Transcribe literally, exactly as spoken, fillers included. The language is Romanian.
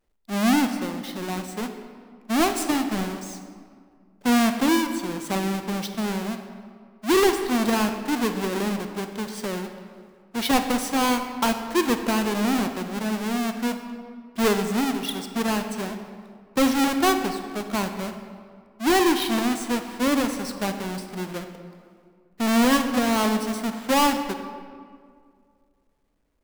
nu se înșelase, ea s-a ras. Prin atenție sau inconștient, el o strângea atât de violent de pieptul său, își apăsa atât de tare mâna pe gura ei, încât, pierzându-și respirația, pe jumătate sufocată, ea leșinase fără să scoată un strigăt. Prin ea auzise foarte